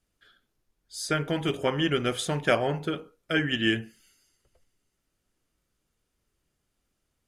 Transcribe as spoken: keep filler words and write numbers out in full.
cinquante-trois mille neuf cent quarante Ahuillé